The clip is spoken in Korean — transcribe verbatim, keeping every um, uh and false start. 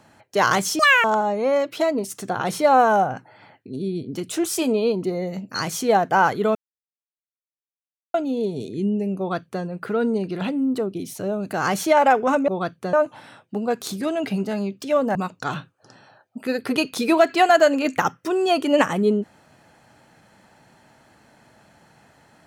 이제 아시아의 피아니스트다. 아시아 이 이제 출신이 이제 아시아다 이런 이 있는 것 같다는 그런 얘기를 한 적이 있어요. 그러니까 아시아라고 하면 것 같다는 뭔가 기교는 굉장히 뛰어난 음악가. 그 그게 기교가 뛰어나다는 게 나쁜 얘기는 아닌.